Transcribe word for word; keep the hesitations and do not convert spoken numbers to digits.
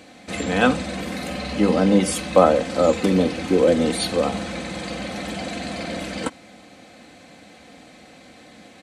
Channel Ioannis by uh, Planet Ioannis.